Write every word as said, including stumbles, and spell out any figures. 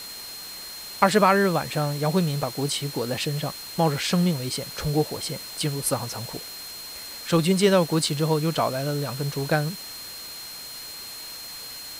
二十八日晚上，杨惠敏把国旗裹在身上，冒着生命危险冲过火线，进入四行仓库。守军接到国旗之后，又找来了两根竹竿，